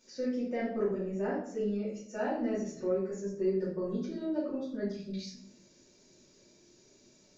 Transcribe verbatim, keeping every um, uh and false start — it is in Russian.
Высокие темпы урбанизации и неофициальная застройка создают дополнительную нагрузку на технические